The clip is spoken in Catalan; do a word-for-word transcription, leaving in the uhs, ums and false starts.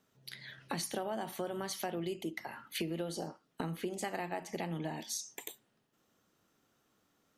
Es troba de forma esferulítica, fibrosa, amb fins agregats granulars.